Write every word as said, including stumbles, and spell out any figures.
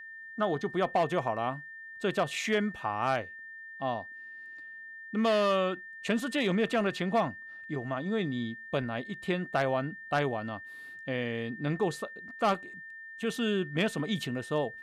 那我就不要报就好了，这叫宣牌哦。那么全世界有没有这样的情况？有嘛？因为你本来一天待完待完啊，呃，能够大就是没有什么疫情的时候，